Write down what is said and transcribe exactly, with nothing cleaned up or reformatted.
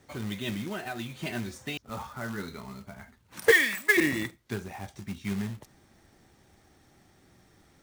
from the beginning, but you want to act like you can't understand. Oh, I really don't want to pack. Does it have to be human?